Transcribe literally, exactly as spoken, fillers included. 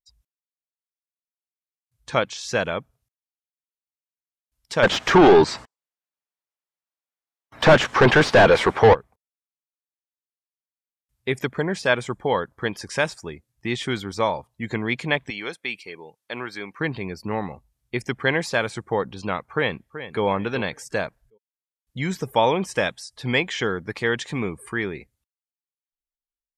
touch setup, touch tools, touch printer status report. If the printer status report prints successfully, the issue is resolved. You can reconnect the U S B cable and resume printing as normal. If the printer status report does not print, print go on to the next step. Use the following steps to make sure the carriage can move freely.